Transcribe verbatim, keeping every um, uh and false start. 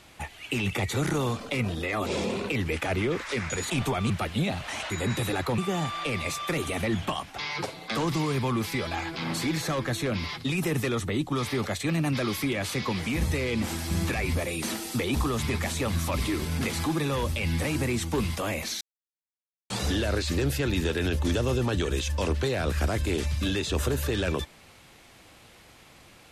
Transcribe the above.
El cachorro en León, el becario en Presa y tu compañía, vidente de la comida en Estrella del Pop. Todo evoluciona. Sirsa Ocasión, líder de los vehículos de ocasión en Andalucía, se convierte en Driveris. Vehículos de ocasión for you. Descúbrelo en driveris punto es. La residencia líder en el cuidado de mayores, Orpea Aljaraque, les ofrece la noticia.